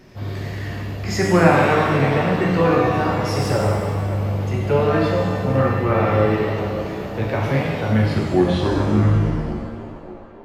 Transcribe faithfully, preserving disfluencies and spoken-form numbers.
que se puede agarrar directamente todo lo que está así cerrado. Si todo eso uno lo puede agarrar directamente. El café también se puede servir.